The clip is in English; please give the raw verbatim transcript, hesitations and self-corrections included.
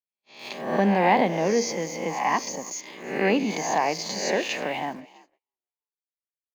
When Loretta notices his absence, Grady decides to search for him.